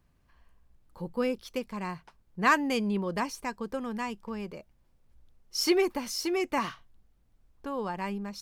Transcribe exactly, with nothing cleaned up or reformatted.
ここへ来てから何年にも出したことのない声で「閉めた閉めた!」と笑いまし